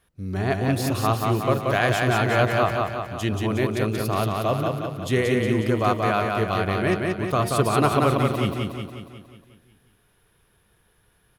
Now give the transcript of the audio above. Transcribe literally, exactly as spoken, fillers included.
میں ان صحافیوں پر طیش میں آ گیا تھا جنہوں نے چند سال قبل جے این یو کے واقعات کے بارے میں متعصبانہ خبر دی تھی۔